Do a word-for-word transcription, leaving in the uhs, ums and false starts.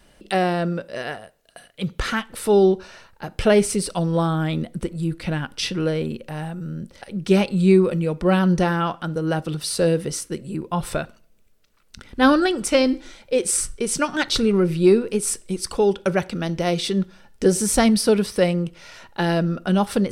um, uh, impactful uh, places online that you can actually um, get you and your brand out and the level of service that you offer. Now on LinkedIn, it's it's not actually a review, it's it's called a recommendation, does the same sort of thing, um, and often it's